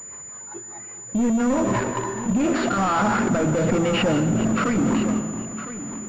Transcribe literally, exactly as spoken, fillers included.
You know, gifts are, by definition, free.